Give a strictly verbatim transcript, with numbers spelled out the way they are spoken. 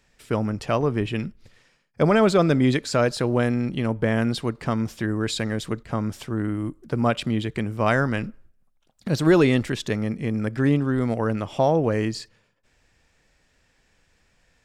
film and television. And when I was on the music side, so when, you know, bands would come through or singers would come through the Much Music environment, it was really interesting in, in the green room or in the hallways.